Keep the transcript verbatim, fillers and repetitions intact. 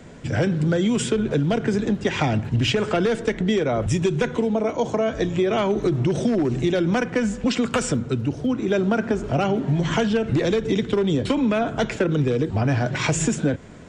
عندما يوصل المركز الامتحان باش يلقى لافتة كبيرة، تزيد تذكروا مرة أخرى اللي راهو الدخول إلى المركز مش القسم، الدخول إلى المركز راهو محجر بآلات إلكترونية. ثم أكثر من ذلك معناها حسسنا